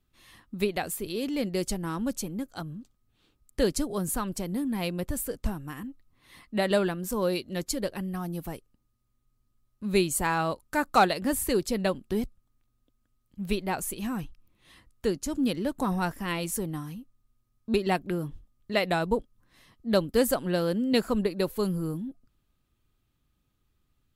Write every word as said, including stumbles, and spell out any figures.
Vị đạo sĩ liền đưa cho nó một chén nước ấm. Tử Trúc uống xong chén nước này mới thật sự thỏa mãn. Đã lâu lắm rồi nó chưa được ăn no như vậy. Vì sao các cỏ lại ngất xỉu trên đồng tuyết? Vị đạo sĩ hỏi. Tử Trúc nhìn lướt qua hoa khai rồi nói. Bị lạc đường, lại đói bụng. Đồng tuyết rộng lớn nên không định được phương hướng.